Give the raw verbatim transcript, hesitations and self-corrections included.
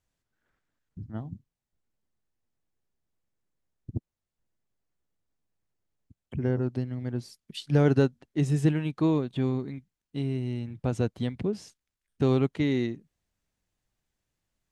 ¿no? Claro, de números. Ush, la verdad, ese es el único, yo en, en pasatiempos, todo lo que